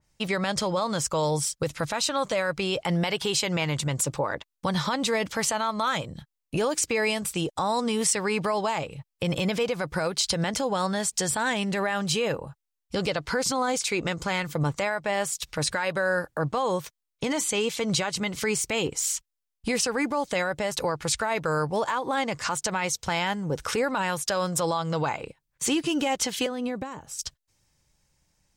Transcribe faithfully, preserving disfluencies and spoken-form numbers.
Achieve your mental wellness goals with professional therapy and medication management support. one hundred percent online. You'll experience the all-new Cerebral Way, an innovative approach to mental wellness designed around you. You'll get a personalized treatment plan from a therapist, prescriber, or both in a safe and judgment-free space. Your Cerebral therapist or prescriber will outline a customized plan with clear milestones along the way, so you can get to feeling your best.